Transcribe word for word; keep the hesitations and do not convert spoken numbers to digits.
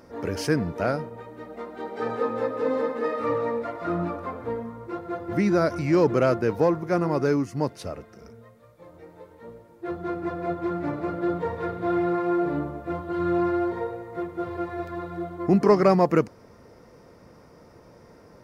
presenta Vida y obra de Wolfgang Amadeus Mozart. Un programa preparado